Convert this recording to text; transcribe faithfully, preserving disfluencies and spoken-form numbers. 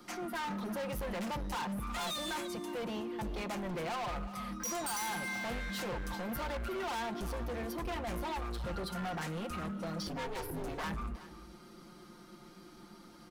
항상 건설기술 랜덤파 마지막 직들이 함께 해봤는데요. 그동안 건축, 건설에 필요한 기술들을 소개하면서 저도 정말 많이 배웠던 시간이었습니다.